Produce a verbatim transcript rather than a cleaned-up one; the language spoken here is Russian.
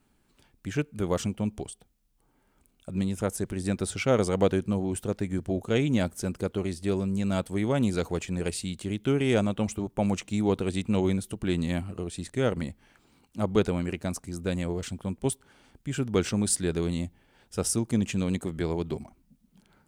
Пишет The Washington Post. Администрация президента США разрабатывает новую стратегию по Украине, акцент которой сделан не на отвоевании захваченной Россией территории, а на том, чтобы помочь Киеву отразить новые наступления российской армии. Об этом американское издание Washington Post пишет в большом исследовании со ссылкой на чиновников Белого дома.